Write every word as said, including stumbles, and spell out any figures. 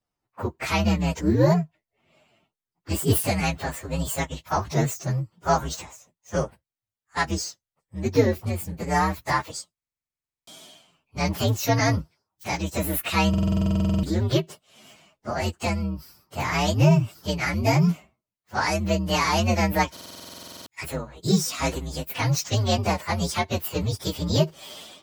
guckt keiner mehr drüber. Es ist dann einfach so, wenn ich sage, ich brauche das, dann brauche ich das. So, habe ich ein Bedürfnis, einen Bedarf, darf ich. Und dann fängt es schon an. Dadurch, dass es keine Handlung gibt, beäugt dann der eine den anderen. Vor allem, wenn der eine dann sagt, also ich halte mich jetzt ganz stringent daran, ich habe jetzt für mich definiert,